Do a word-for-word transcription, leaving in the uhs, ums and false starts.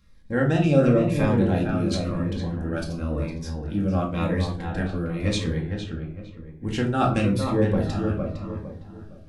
There are many other unfounded ideas current among the rationalists, even on matters of contemporary history, which have not been obscured by time.